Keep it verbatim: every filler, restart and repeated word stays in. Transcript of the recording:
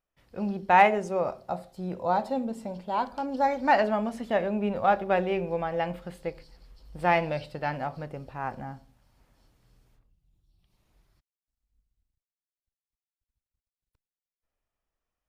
irgendwie beide so auf die Orte ein bisschen klarkommen, sage ich mal. Also man muss sich ja irgendwie einen Ort überlegen, wo man langfristig sein möchte, dann auch mit dem Partner.